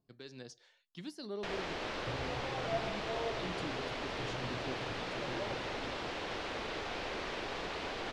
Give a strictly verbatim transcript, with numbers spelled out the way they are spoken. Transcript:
a business. Give us a little bit of into this profession before.